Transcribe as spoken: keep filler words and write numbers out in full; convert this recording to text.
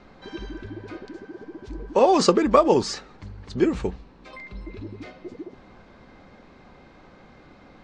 Oh, so many bubbles! It's beautiful.